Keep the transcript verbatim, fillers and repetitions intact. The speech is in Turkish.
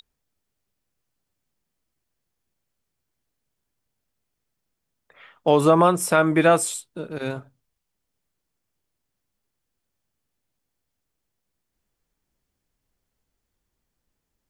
O zaman sen biraz e,